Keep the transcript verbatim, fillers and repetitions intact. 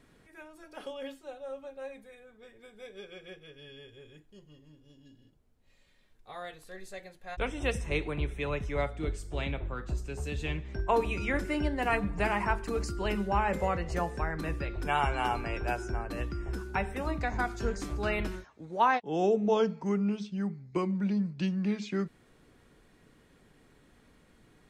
three thousand dollars out of an idea. Alright, it's thirty seconds past. Don't you just hate when you feel like you have to explain a purchase decision? Oh, you, you're thinking that I that I have to explain why I bought a Gelfire Mythic. Nah, nah, mate, that's not it. I feel like I have to explain why- Oh my goodness, you bumbling dingus, you're-